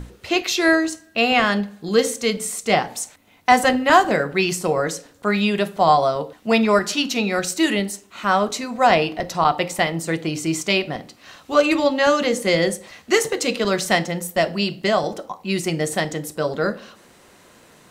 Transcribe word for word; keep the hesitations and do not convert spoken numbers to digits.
pictures and listed steps as another resource for you to follow when you're teaching your students how to write a topic sentence or thesis statement. What you will notice is this particular sentence that we built using the sentence builder